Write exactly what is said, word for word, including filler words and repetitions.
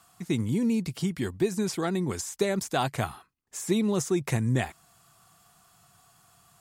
Everything you need to keep your business running with Stamps dot com. Seamlessly connect.